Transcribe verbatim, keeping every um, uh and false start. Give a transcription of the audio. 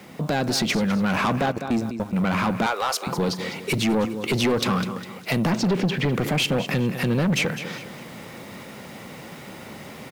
How bad the situation, no matter how bad the season, no matter how bad last week was, it's your it's your time, and that's the difference between a professional and, and an amateur.